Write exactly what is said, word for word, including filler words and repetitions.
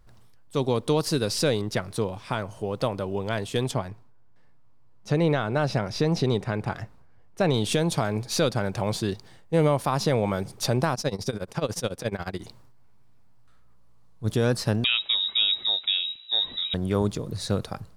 做过多次的摄影讲座和活动的文案宣传。陈琳啊，那想先请你谈谈，在你宣传社团的同时，你有没有发现我们成大摄影社的特色在哪里？我觉得成大很悠久的社团，